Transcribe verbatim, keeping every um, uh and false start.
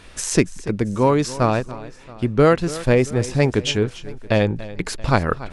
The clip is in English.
Sick at the gory sight, he buried his face in his handkerchief and expired.